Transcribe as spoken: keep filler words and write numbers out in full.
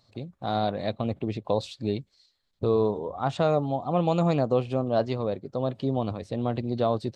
কি, আর এখন একটু বেশি কস্টলি। তো আশা ম- আমার মনে হয় না দশ জন রাজি হবে আর কি। তোমার কি মনে হয় সেন্ট মার্টিন কি যাওয়া উচিত?